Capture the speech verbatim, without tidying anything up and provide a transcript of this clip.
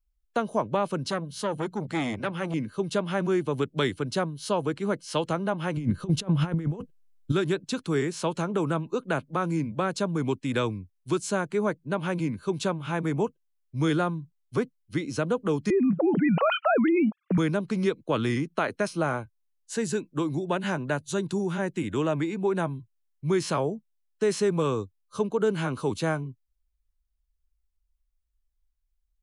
tăng khoảng ba phần trăm so với cùng kỳ năm hai nghìn không trăm hai mươi và vượt bảy phần trăm so với kế hoạch sáu tháng năm hai nghìn không trăm hai mươi mốt. Lợi nhuận trước thuế sáu tháng đầu năm ước đạt ba nghìn ba trăm mười một tỷ đồng, vượt xa kế hoạch năm hai nghìn không trăm hai mươi mốt. mười lăm. Vic, vị giám đốc đầu tiên mười năm kinh nghiệm quản lý tại Tesla, xây dựng đội ngũ bán hàng đạt doanh thu hai tỷ đô la Mỹ mỗi năm. mười sáu. tê xê em không có đơn hàng khẩu trang.